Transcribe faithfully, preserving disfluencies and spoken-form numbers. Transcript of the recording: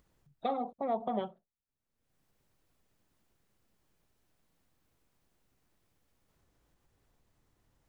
¿Cómo, cómo, cómo?